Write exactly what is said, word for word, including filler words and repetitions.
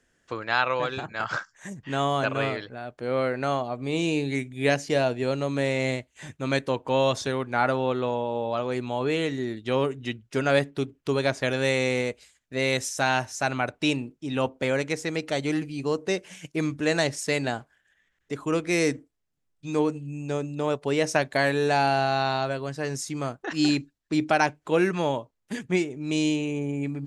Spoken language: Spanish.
Fue un árbol, no. No, no, la peor, no. A mí, gracias a Dios, no me, no me tocó ser un árbol o algo inmóvil. Yo, yo, yo una vez tu- tuve que hacer de, de Sa- San Martín y lo peor es que se me cayó el bigote en plena escena. Te juro que no, no, no me podía sacar la vergüenza de encima. Y, y para colmo, mi, mi,